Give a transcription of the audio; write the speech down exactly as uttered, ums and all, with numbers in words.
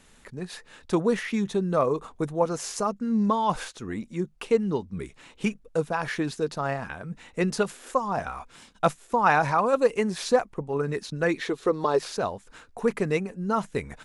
to wish you to know with what a sudden mastery you kindled me, heap of ashes that I am, into fire, a fire, however inseparable in its nature from myself, quickening nothing,